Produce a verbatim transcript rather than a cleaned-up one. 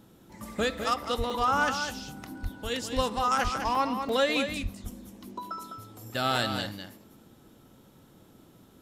Pick up the lavash. Place lavash on plate. Done.